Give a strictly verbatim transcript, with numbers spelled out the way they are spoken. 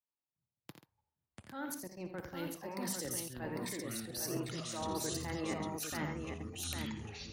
Constantine proclaims Augustus by the troops received to absolve Britannia and Spain.